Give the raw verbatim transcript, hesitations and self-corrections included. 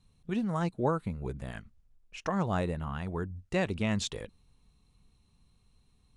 We didn't like working with them. Starlight and I were dead against it.